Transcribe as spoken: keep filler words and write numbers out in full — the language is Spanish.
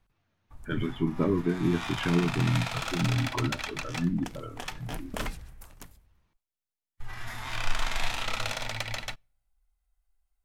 El resultado quedaría sellado con una actuación de Nicolás Otamendi para los sentidos.